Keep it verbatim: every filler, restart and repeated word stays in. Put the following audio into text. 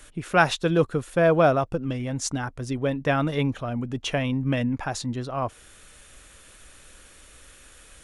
He flashed a look of farewell up at me and Snap as he went down the incline with the chained men passengers off.